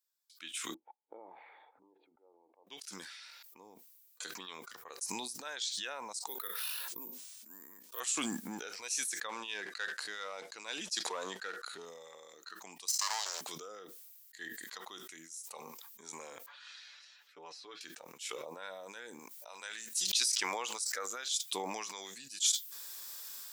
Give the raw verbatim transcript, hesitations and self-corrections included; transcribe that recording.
печь вы продуктами, ну, как минимум корпорация. Ну, знаешь, я насколько ну, прошу относиться ко мне как к аналитику, а не как к какому-то стороннику, да, какой-то из, там, не знаю, философии, там, что. Аналитически можно сказать, что можно увидеть, что